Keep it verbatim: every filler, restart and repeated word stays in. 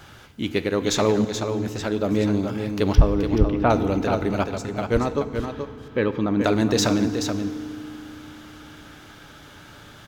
y que creo que es algo, que es algo necesario también, también que hemos adolecido quizás durante la primera fase del campeonato, pero fundamentalmente esa mente, esa mente.